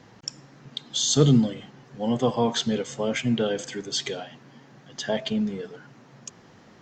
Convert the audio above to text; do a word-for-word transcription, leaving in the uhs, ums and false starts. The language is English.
Suddenly, one of the hawks made a flashing dive through the sky, attacking the other.